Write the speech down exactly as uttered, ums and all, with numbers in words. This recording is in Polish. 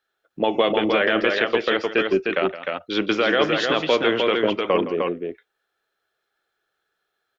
Mogłabym zarabiać jako prostytutka, żeby zarobić na podróż dokądkolwiek.